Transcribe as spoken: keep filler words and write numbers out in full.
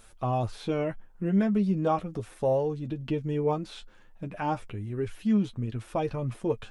Ah, sir, remember ye not of the fall ye did give me once, and after ye refused me to fight on foot?